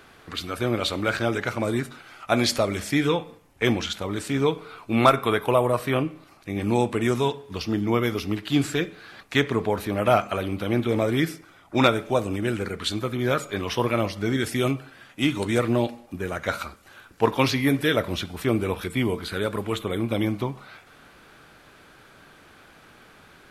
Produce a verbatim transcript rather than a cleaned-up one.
representación en la Asamblea General de Caja Madrid han establecido, hemos establecido, un marco de colaboración en el nuevo periodo dos mil nueve dos mil quince que proporcionará al Ayuntamiento de Madrid un adecuado nivel de representatividad en los órganos de dirección y gobierno de la Caja. Por consiguiente, la consecución del objetivo que se había propuesto el Ayuntamiento